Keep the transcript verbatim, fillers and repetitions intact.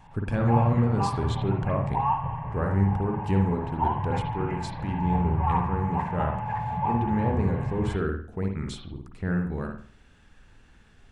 For ten long minutes they stood talking, driving poor Gimlet to the desperate expedient of entering the shop and demanding a closer acquaintance with Cairngorm.